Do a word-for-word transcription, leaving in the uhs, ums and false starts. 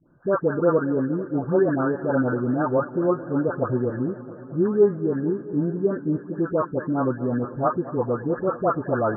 ಫೆಬ್ರವರಿಯಲ್ಲಿ ಉಭಯ ನಾಯಕರ ನಡುವಿನ ವರ್ಚುವಲ್ ಶೃಂಗಸಭೆಯಲ್ಲಿ ಯುಎಇಯಲ್ಲಿ ಇಂಡಿಯನ್ ಇನ್ಸ್ಟಿಟ್ಯೂಟ್ ಆಫ್ ಟೆಕ್ನಾಲಜಿಯನ್ನು ಸ್ಥಾಪಿಸುವ ಬಗ್ಗೆ ಪ್ರಸ್ತಾಪಿಸಲಾಯಿತು.